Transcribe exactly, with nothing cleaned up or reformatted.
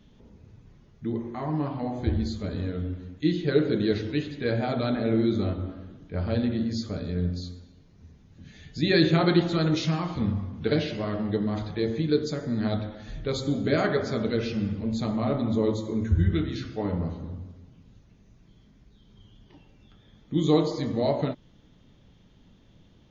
Du armer Haufe Israel, ich helfe dir, spricht der Herr, dein Erlöser, der Heilige Israels. Siehe, ich habe dich zu einem scharfen Dreschwagen gemacht, der viele Zacken hat, dass du Berge zerdreschen und zermalmen sollst und Hügel wie Spreu machen. Du sollst sie worfeln